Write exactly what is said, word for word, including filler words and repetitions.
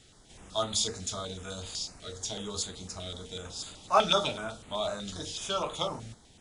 I'm sick and tired of this. I can tell you're sick and tired of this. I love it, man. Martin. It's Sherlock Holmes.